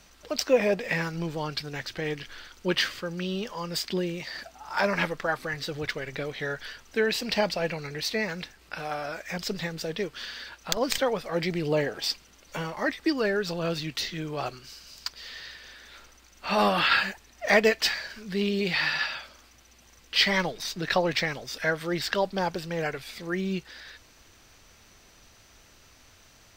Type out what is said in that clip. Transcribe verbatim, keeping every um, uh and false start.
Let's go ahead and move on to the next page, which for me, honestly, I don't have a preference of which way to go here. There are some tabs I don't understand, uh, and some tabs I do. Uh, let's start with R G B layers. Uh, R G B layers allows you to um, uh, edit the channels, the color channels. Every sculpt map is made out of three